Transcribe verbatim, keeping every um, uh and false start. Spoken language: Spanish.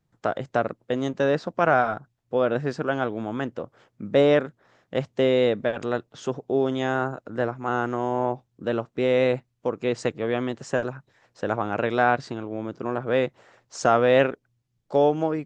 ta- estar pendiente de eso para poder decírselo en algún momento. Ver, este, ver la- sus uñas de las manos, de los pies, porque sé que obviamente se las, se las van a arreglar si en algún momento no las ve. Saber cómo y